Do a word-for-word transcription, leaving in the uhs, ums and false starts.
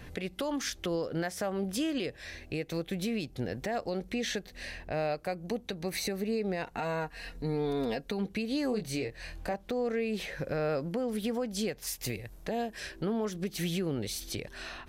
При том, что на самом деле, и это вот удивительно, да, он пишет э, как будто бы все время о э, том периоде, который э, был в его детстве, да, ну, может быть, в юности.